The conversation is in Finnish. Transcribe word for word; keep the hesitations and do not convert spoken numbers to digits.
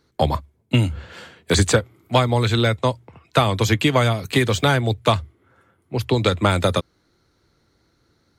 oma. Mm. Ja sitten se vaimo oli silleen, että no, tää on tosi kiva ja kiitos näin, mutta musta tuntuu, että mä en tätä